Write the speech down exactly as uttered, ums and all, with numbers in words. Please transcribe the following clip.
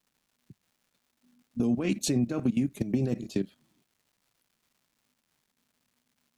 The weights in W can be negative.